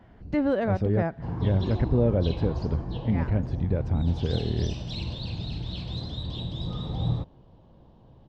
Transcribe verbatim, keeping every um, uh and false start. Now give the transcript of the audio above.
Det ved jeg altså, godt, du jeg, kan. Ja, jeg kan bedre relatere til det, end ja. jeg kan til de der tegneserier.